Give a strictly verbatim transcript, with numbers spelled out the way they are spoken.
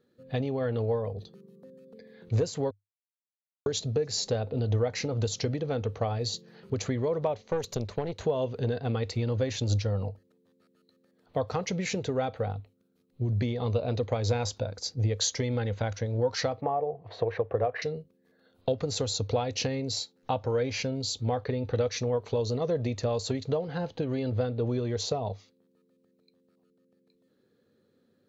anywhere in the world. This work was the first big step in the direction of distributive enterprise, which we wrote about first in twenty twelve in the M I T Innovations Journal. Our contribution to RapRap would be on the enterprise aspects, the extreme manufacturing workshop model of social production, open source supply chains, operations, marketing, production workflows, and other details so you don't have to reinvent the wheel yourself.